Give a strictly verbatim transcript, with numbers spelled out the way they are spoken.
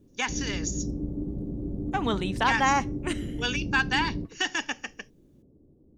Yes, it is. And we'll leave that yes. there. We'll leave that there.